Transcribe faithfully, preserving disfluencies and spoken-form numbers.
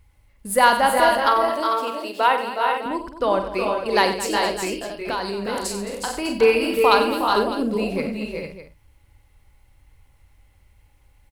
ਜ਼ਿਆਦਾਤਰ ਆਮਦਨ ਖੇਤੀਬਾੜੀ, ਮੁੱਖ ਤੌਰ ਤੇ ਇਲਾਇਚੀ ਅਤੇ ਕਾਲੀ ਮਿਰਚ ਅਤੇ ਡੇਅਰੀ ਫਾਰਮਿੰਗ ਤੋਂ ਹੁੰਦੀ ਹੈ।